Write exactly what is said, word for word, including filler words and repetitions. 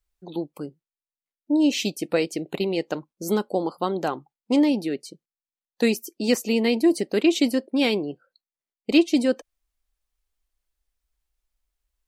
Глупые. Не ищите по этим приметам знакомых вам дам. Не найдете. То есть, если и найдете, то речь идет не о них. Речь идет